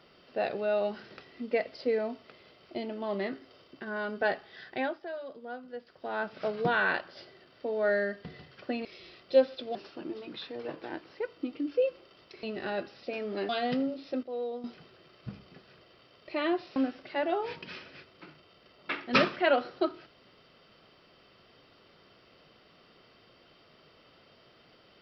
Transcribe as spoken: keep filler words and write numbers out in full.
that we'll get to in a moment. Um, but I also love this cloth a lot for cleaning. Just let me make sure that that's, yep, you can see. Cleaning up stainless. One simple pass on this kettle. And this kettle,